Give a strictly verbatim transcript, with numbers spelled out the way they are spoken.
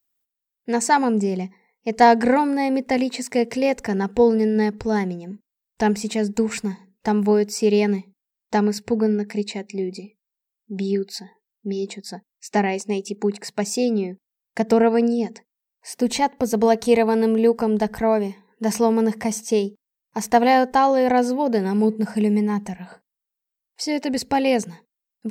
На самом деле, это огромная металлическая клетка, наполненная пламенем. Там сейчас душно, там воют сирены, там испуганно кричат люди. Бьются, мечутся, стараясь найти путь к спасению, которого нет. Стучат по заблокированным люкам до крови, до сломанных костей, оставляют алые разводы на мутных иллюминаторах. Все это бесполезно.